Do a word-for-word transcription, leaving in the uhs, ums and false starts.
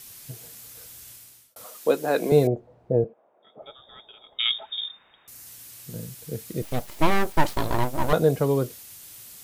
What that means is if, if I've gotten in trouble with